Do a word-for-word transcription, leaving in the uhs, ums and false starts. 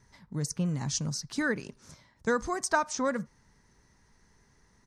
risking national security. The report stopped short of